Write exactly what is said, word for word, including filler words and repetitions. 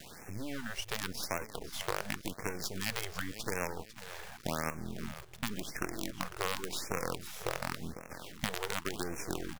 And he understands cycles, right? Because in any retail um, industry, regardless of um, you know, whatever it is you're